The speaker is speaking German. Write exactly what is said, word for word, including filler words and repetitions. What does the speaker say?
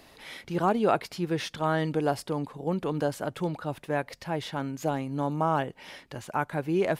Die radioaktive Strahlenbelastung rund um das Atomkraftwerk Taishan sei normal. Das A K W erfüllt